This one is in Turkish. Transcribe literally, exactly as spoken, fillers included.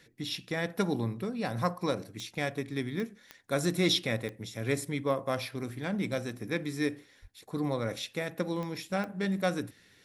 bir şikayette bulundu. Yani haklıları tabii şikayet edilebilir. Gazeteye şikayet etmişler. Resmi ba- başvuru falan değil. Gazetede bizi kurum olarak şikayette bulunmuşlar. Beni gazete